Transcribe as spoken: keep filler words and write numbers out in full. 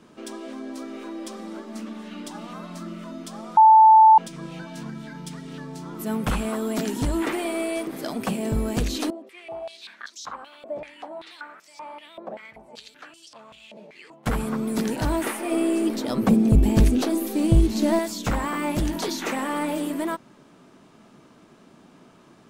Don't care where you've been, don't care what you did. I'm sure that you know that I'm riding to the end. You've been in your seat, jump in your passenger seat. Just drive, just drive, and I'll